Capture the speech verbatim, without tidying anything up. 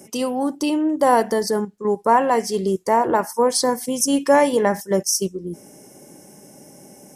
L'objectiu últim de desenvolupar l'agilitat, la força física i la flexibilitat.